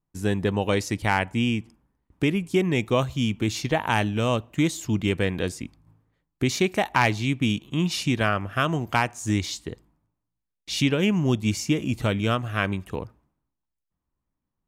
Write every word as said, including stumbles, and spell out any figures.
زنده مقایسه کردید، برید یه نگاهی به شیر علات توی سوریه بندازید. به شکل عجیبی این شیرم همونقدر زشته. شیرای مودیسی ایتالیا هم همینطور.